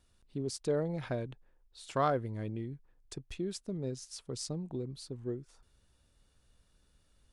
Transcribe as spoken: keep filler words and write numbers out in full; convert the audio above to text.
He was staring ahead, striving, I knew, to pierce the mists for some glimpse of Ruth.